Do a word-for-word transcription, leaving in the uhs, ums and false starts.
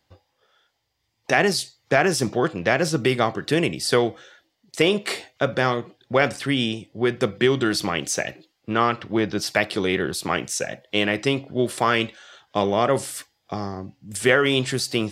that is that is important. That is a big opportunity. So think about Web three with the builder's mindset, not with the speculator's mindset. And I think we'll find a lot of um, very interesting